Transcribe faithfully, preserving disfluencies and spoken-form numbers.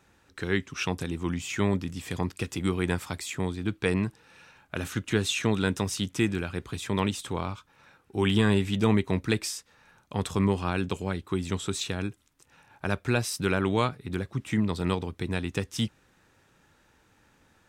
recueil touchant à l'évolution des différentes catégories d'infractions et de peines, à la fluctuation de l'intensité de la répression dans l'histoire, aux liens évidents mais complexes entre morale, droit et cohésion sociale, à la place de la loi et de la coutume dans un ordre pénal étatique,